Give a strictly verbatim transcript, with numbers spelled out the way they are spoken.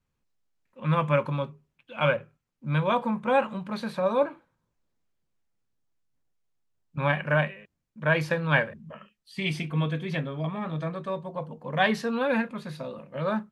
No, pero como, a ver, me voy a comprar un procesador nue- Ra- Ryzen nueve. Sí, sí, como te estoy diciendo, vamos anotando todo poco a poco. Ryzen nueve es el procesador, ¿verdad?